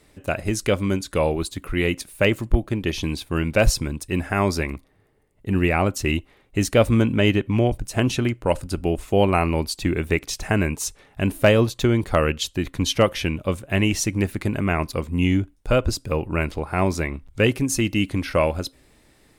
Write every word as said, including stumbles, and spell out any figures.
that his government's goal was to create favourable conditions for investment in housing. In reality, his government made it more potentially profitable for landlords to evict tenants and failed to encourage the construction of any significant amount of new, purpose-built rental housing. Vacancy decontrol has